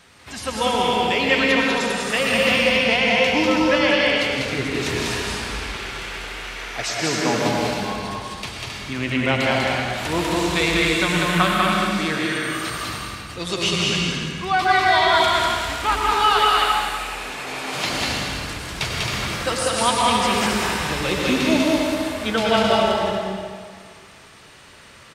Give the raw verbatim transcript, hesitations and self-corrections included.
This alone, they never took us to say, day, day, to the bed. I still don't know. You know anything about that? Local baby, some of the country's inferior. Those look human. Whoever you are, you've got the light! Those swamp things you have. The lake people? You know a lot about them.